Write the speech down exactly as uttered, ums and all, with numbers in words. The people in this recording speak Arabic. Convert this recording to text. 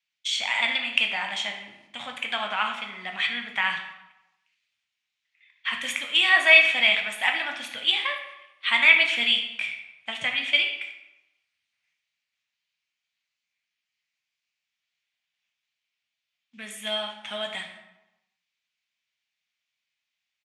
مش أقل من كده علشان تاخد كده وضعها في المحلول بتاعها. هتسلقيها زي الفراخ، بس قبل ما تسلقيها هنعمل فريك. تعرفي تعملي فريك؟ بالضبط، هو ده.